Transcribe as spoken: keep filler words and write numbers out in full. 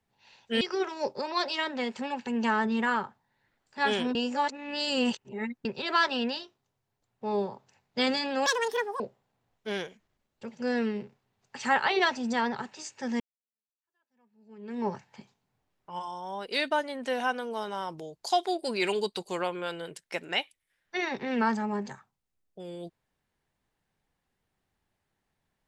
음. 식으로 음원 이런 데 등록된 게 아니라 그냥 음. 이것이 일반인이 뭐 내는 노래만 들어보고 음. 조금 잘 알려지지 않은 아티스트들 들어보고 있는 것 같아. 아, 일반인들 하는 거나 뭐 커버곡 이런 것도 그러면은 듣겠네? 응, 응, 맞아, 맞아. 어,